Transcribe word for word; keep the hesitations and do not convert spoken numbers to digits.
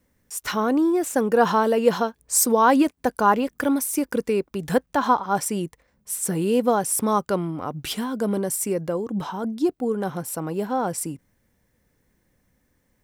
स्थानीयसङ्ग्रहालयः स्वायत्तकार्यक्रमस्य कृते पिधत्तः आसीत्, स एव अस्माकम् अभ्यागमनस्य दौर्भाग्यपूर्णः समयः आसीत्।